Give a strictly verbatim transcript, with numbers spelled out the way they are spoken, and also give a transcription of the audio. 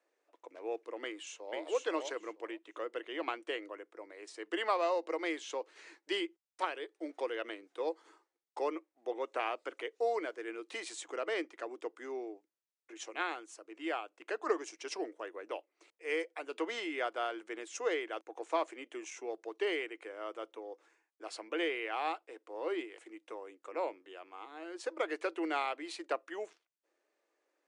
come avevo promesso, a volte non sembra un politico, eh, perché io mantengo le promesse. Prima avevo promesso di fare un collegamento con Bogotà, perché una delle notizie sicuramente che ha avuto più risonanza mediatica è quello che è successo con Juan Guaidó. È andato via dal Venezuela, poco fa ha finito il suo potere che aveva dato l'assemblea e poi è finito in Colombia, ma sembra che è stata una visita più